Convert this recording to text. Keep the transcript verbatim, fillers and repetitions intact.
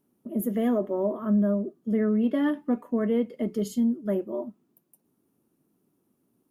is available on the Lyrita Recorded Edition label.